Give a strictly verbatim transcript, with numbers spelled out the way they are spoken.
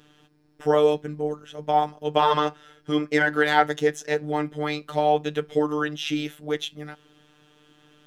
pro-open borders Obama, Obama, whom immigrant advocates at one point called the deporter-in-chief, which, you know,